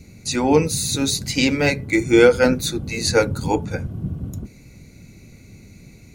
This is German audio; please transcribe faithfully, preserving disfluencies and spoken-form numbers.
Navigationssysteme gehören zu dieser Gruppe.